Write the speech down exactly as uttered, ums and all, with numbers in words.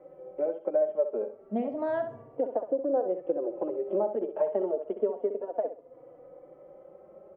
よろしくお願いします。お願いします。では早速なんですけども、この雪まつり開催の目的を教えてください。